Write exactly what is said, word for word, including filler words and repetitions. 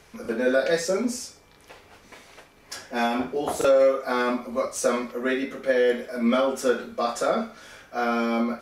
vanilla essence. Um, also, um, I've got some already prepared melted butter. Um,